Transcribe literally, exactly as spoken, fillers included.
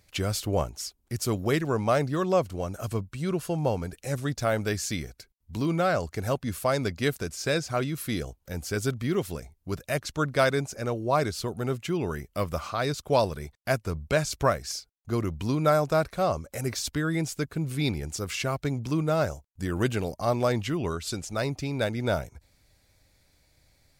Just once. It's a way to remind your loved one of a beautiful moment every time they see it. Blue Nile can help you find the gift that says how you feel and says it beautifully, with expert guidance and a wide assortment of jewelry of the highest quality at the best price. Go to Blue Nile dot com and experience the convenience of shopping Blue Nile, the original online jeweler since nineteen ninety-nine.